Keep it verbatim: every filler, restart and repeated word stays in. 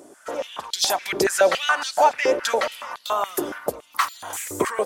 tushapoteza wana kwa beto. uh.